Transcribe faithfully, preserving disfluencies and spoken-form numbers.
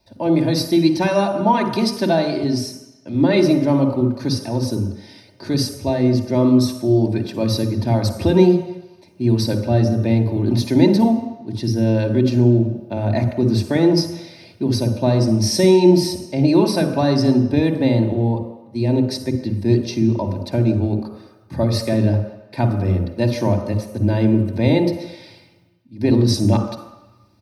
I'm your host, Stevie Taylor. My guest today is an amazing drummer called Chris Ellison. Chris plays drums for virtuoso guitarist Plini. He also plays in a band called Instrumental, which is an original uh, act with his friends. He also plays in Seams, and he also plays in Birdman, or The Unexpected Virtue of a Tony Hawk Pro Skater cover band. That's right, that's the name of the band. You better listen up.